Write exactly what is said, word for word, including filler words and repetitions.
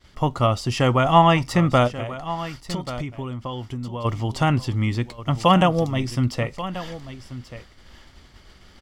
Podcast, the show where I, Tim Burke, talk to people involved in the world of alternative music and find out what makes them tick.